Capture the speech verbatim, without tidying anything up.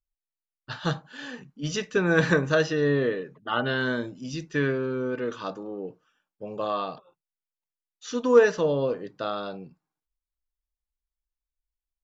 이집트는 사실 나는 이집트를 가도 뭔가 수도에서 일단